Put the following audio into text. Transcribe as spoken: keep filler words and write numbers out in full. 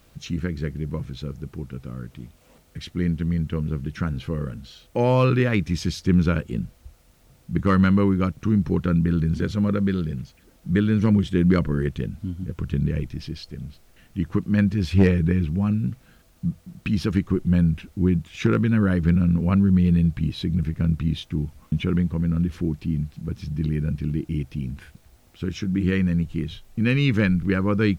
The Chief Executive Officer of the Port Authority explained to me in terms of the transference. All the I T systems are in. Because remember, we got two important buildings. There's some other buildings. Buildings from which they'll be operating. Mm-hmm. They put in the I T systems. The equipment is here. There's one piece of equipment which should have been arriving on one remaining piece, significant piece too. It should have been coming on the fourteenth, but it's delayed until the eighteenth. So it should be here in any case. In any event, we have other